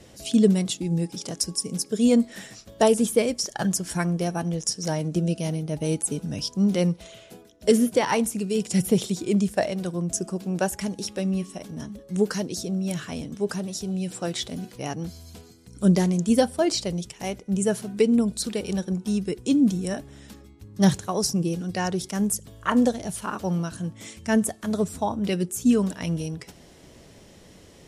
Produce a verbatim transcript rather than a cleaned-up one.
viele Menschen wie möglich dazu zu inspirieren, bei sich selbst anzufangen, der Wandel zu sein, den wir gerne in der Welt sehen möchten. Denn es ist der einzige Weg, tatsächlich in die Veränderung zu gucken, was kann ich bei mir verändern? Wo kann ich in mir heilen? Wo kann ich in mir vollständig werden? Und dann in dieser Vollständigkeit, in dieser Verbindung zu der inneren Liebe in dir nach draußen gehen und dadurch ganz andere Erfahrungen machen, ganz andere Formen der Beziehung eingehen können.